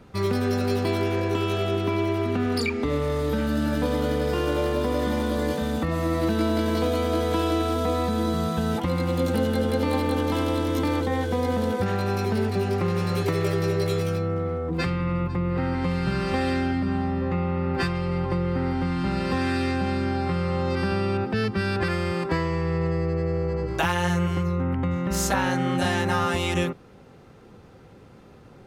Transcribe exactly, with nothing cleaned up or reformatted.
Ben senden ayrı